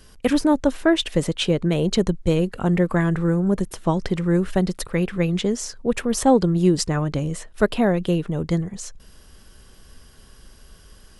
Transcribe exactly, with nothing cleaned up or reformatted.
It was not the first visit she had made to the big, underground room with its vaulted roof and its great ranges, which were seldom used nowadays, for Kara gave no dinners.